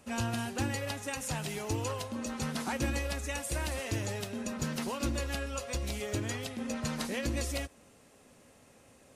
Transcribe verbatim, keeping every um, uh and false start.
Dale gracias a Dios, ay, dale gracias a Él por tener lo que tiene, el que siempre